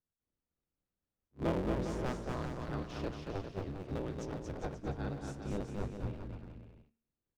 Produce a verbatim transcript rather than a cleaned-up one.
Lower Saffron Township under the influence of the Susquehanna Steel Company.